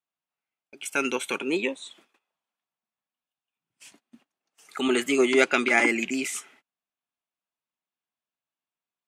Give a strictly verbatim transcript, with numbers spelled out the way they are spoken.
Aquí están dos tornillos. Como les digo, yo ya cambié a L E Ds.